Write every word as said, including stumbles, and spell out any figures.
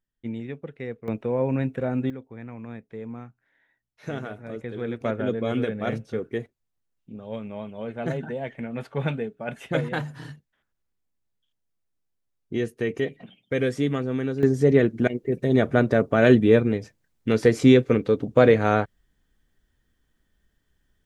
inicio porque de pronto va uno entrando y lo cogen a uno de tema, entonces ya ¿A sabe que usted le suele gusta que lo pasar en cojan esos de parche o eventos. qué? No, no, no, esa es la idea, que no nos cojan de parche allá. Y este que, pero sí, más o menos ese sería el plan que tenía plantear para el viernes. No sé si de pronto tu pareja